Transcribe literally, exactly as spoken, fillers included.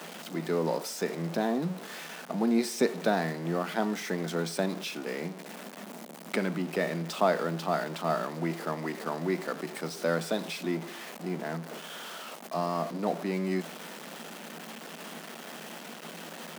So we do a lot of sitting down. And when you sit down, your hamstrings are essentially going to be getting tighter and tighter and tighter and weaker and weaker and weaker because they're essentially, you know, uh, not being used.